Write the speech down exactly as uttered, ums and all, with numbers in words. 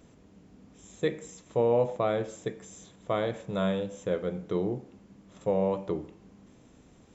six four five six five nine seven two four two